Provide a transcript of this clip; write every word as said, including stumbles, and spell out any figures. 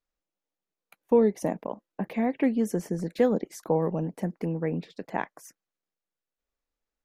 For example, a character uses his agility score when attempting ranged attacks.